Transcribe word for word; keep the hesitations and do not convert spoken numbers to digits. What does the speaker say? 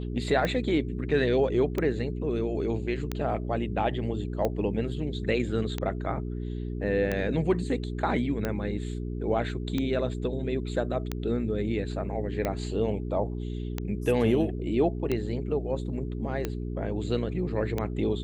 E você acha que, porque eu, eu por exemplo, eu, eu vejo que a qualidade musical, pelo menos de uns dez anos pra cá, é, não vou dizer que caiu, né? Mas eu acho que elas estão meio que se adaptando aí, essa nova geração e tal. Então eu, Sim. eu, por exemplo, eu gosto muito mais, vai, usando ali o Jorge Mateus,